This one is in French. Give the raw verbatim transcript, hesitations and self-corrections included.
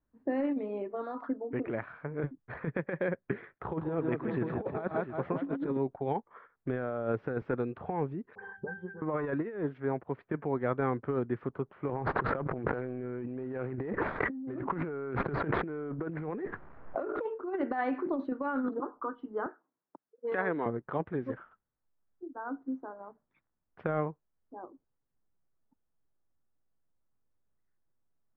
Ouais, mais vraiment très bon C'est poulet. clair. Trop bien. Bah, écoute, j'ai trop hâte. Franchement, je te tiendrai au courant. Mais euh, ça, ça donne trop envie. Là, je vais devoir y aller. et Je vais en profiter pour regarder un peu euh, des photos de Florence, tout ça, pour me faire une, une meilleure idée. Mais du Mhm. coup, je, je te souhaite une bonne journée. Ok, cool. Et bah écoute, on se voit à Milan quand tu viens. Et on Carrément, avec grand plaisir. se parle plus alors. Ciao. Ciao.